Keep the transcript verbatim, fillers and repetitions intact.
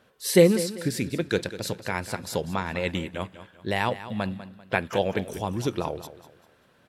เซนส์คือสิ่งที่มันเกิดจากประสบการณ์สั่งสมมาในอดีตเนาะแล้วมันกลั่นกรองมาเป็นความรู้สึกเรา